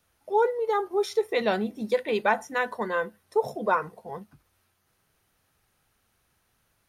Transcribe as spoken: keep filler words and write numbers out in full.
قول میدم پشت فلانی دیگه غیبت نکنم، تو خوبم کن.